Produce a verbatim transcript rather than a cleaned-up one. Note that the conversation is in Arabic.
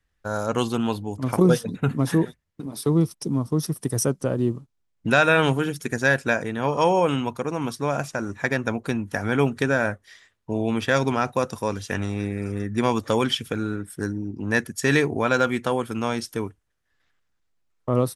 آه، الرز المظبوط ما فيهوش حرفيا. مسوق مسوي افت... ما فيهوش افتكاسات تقريبا. لا لا ما فيهوش افتكاسات، لا يعني هو هو المكرونه المسلوقه اسهل حاجه انت ممكن تعملهم كده، ومش هياخدوا معاك وقت خالص يعني. دي ما بتطولش في ال... في ال... ان هي تتسلق، ولا ده بيطول في ان هو يستوي. خلاص